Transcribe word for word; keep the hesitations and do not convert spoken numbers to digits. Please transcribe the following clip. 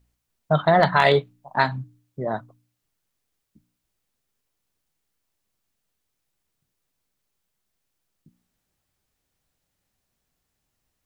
nó khá là hay ăn. Dạ.